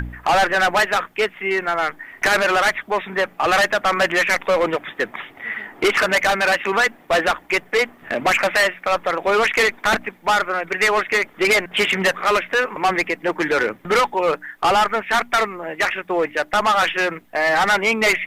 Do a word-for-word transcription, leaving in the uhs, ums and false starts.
Алар жана байжак кетсин, анан камералар ачык болсун деп, алар айтат, андай деле шарт койгон жокпуз деп. Эч кандай камера ачылбайт, байжак кетпейт, башка саясий талаптарды койбош керек, тартип бардыгы бирдей болуш керек деген чечимде калышты мамлекеттин өкүлдөрү. Бирок алардын шарттарын жакшыртуу боюнча тамак ашын, анан эң негизги